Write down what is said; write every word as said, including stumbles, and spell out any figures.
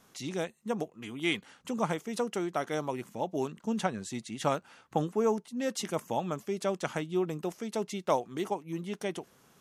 指嘅一目了然。中國係非洲最大嘅貿易夥伴。觀察人士指出，蓬佩奧呢一次嘅訪問非洲就係要令到非洲知道美國願意繼續